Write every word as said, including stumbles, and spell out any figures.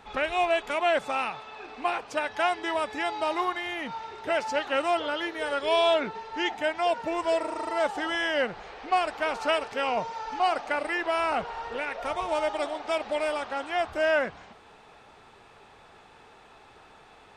Pegó de cabeza, machacando y batiendo a Luni, que se quedó en la línea de gol y que no pudo recibir. Marca Sergio, marca Rivas, le acababa de preguntar por él a Cañete.